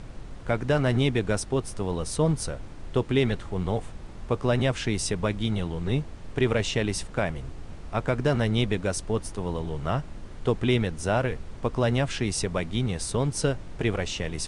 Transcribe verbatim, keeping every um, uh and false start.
Когда на небе господствовало солнце, то племя тхунов, поклонявшиеся богине Луны, превращались в камень, а когда на небе господствовала Луна, то племя Дзары, поклонявшиеся богине Солнца, превращались